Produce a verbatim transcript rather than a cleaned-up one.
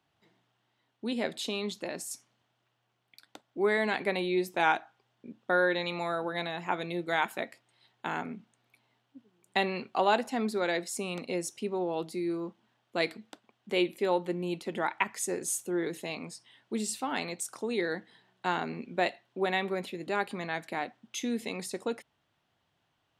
we have changed this. We're not going to use that bird anymore. We're going to have a new graphic. Um, and a lot of times what I've seen is people will do, like, they feel the need to draw X's through things, which is fine. It's clear. Um, but when I'm going through the document, I've got two things to click.